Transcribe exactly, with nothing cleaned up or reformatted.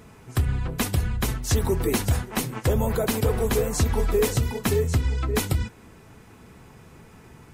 Sikupe Emon kabiro kuben sikupe sikupe